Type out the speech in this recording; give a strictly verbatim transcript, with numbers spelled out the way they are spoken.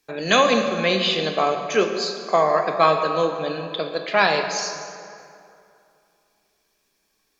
have no information about troops or about the movement of the tribes.